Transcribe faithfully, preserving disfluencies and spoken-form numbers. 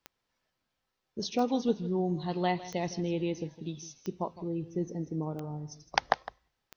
The struggles with Rome had left certain areas of Greece depopulated and demoralized.